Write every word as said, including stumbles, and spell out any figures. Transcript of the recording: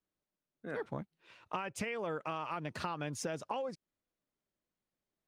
Yeah. Fair point. Uh, Taylor uh, on the comments says, always